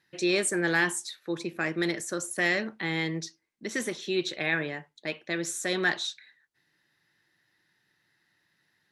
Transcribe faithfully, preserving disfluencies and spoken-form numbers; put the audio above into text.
ideas in the last forty-five minutes or so, and this is a huge area. Like there is so much